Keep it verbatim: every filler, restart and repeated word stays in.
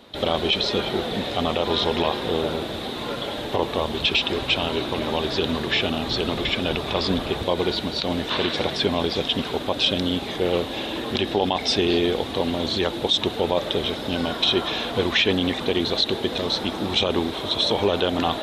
Právě, že se Kanada rozhodla proto, aby čeští občané vyplňovali zjednodušené, zjednodušené dotazníky. Bavili jsme se o některých racionalizačních opatřeních v diplomacii, o tom, jak postupovat, řekněme, při rušení některých zastupitelských úřadů s ohledem na